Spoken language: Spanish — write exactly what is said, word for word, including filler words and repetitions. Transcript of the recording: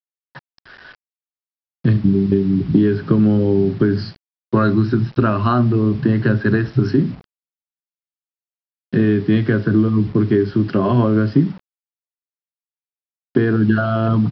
Eh, y es como, pues, por algo usted está trabajando, tiene que hacer esto, ¿sí? Eh, tiene que hacerlo porque es su trabajo o algo así. Pero ya